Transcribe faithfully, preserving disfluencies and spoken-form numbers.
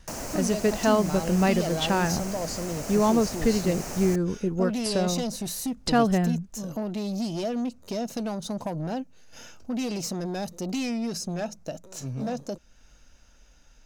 as if it held but the might of a child. You almost pitied it, you, it worked so. Tell him. Och det ger mycket för de som kommer. Och det är liksom ett möte, det är just mötet. Mm-hmm. mötet.